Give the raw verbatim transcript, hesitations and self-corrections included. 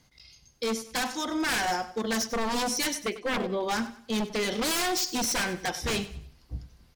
Está formada por las provincias de Córdoba, Entre Ríos y Santa Fe.